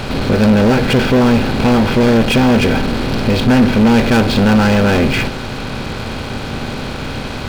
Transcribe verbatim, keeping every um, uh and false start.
with an Electrifly Arc Flyer charger is meant for NICADS and N I M H.